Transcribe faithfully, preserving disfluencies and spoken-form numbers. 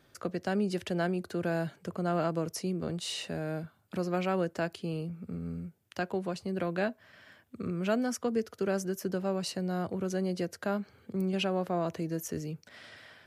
z kobietami, dziewczynami, które dokonały aborcji bądź rozważały taki, taką właśnie drogę. Żadna z kobiet, która zdecydowała się na urodzenie dziecka, nie żałowała tej decyzji.